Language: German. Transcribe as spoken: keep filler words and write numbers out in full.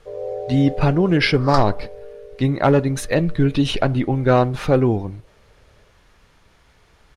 Die Pannonische Mark ging allerdings endgültig an die Ungarn verloren.